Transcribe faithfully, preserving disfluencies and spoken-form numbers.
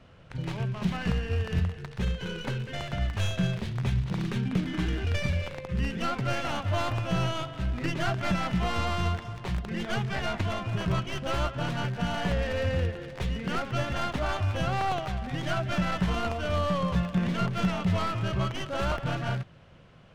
Oh mama eh. Liga fait la force, liga fait la force, liga fait la force, bon qui toque kanaka eh. Liga fait la force, oh, liga fait la force, oh, liga fait la force, bon qui toque kanaka.